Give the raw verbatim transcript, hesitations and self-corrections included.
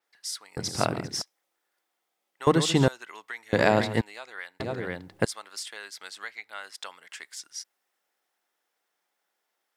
swinging as parties. Nor does she know that it will bring her out in the other end, the other end as one of Australia's most recognised dominatrixes.